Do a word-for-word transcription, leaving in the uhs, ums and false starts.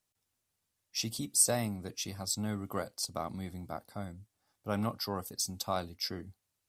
She keeps saying that she has no regrets about moving back home, but I'm not sure if it's entirely true.